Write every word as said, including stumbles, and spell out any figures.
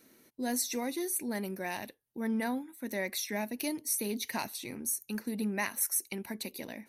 Les Georges Leningrad were known for their extravagant stage costumes, including masks in particular.